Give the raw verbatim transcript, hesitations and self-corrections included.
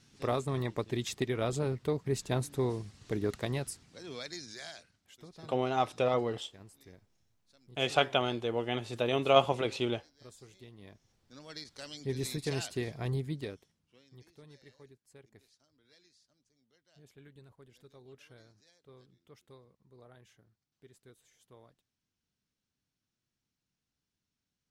празднование по три-четыре раза, то христианству придет конец. Como en After Hours. Exactamente, porque necesitaría un trabajo flexible. И в действительности они видят, никто не приходит в церковь. Если люди находят что-то лучшее, то то, что было раньше, перестает существовать.